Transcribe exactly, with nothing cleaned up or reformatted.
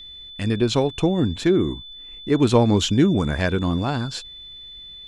And it is all torn, too. It was almost new when I had it on last.